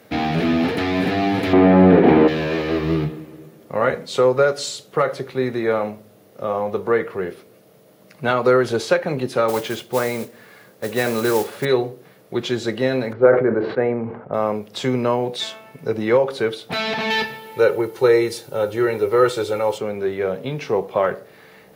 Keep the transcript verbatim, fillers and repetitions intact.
Alright, so that's practically the, um, uh, the break riff. Now there is a second guitar which is playing again a little fill, which is again exactly the same um, two notes, uh, the octaves, that we played uh, during the verses and also in the uh, intro part.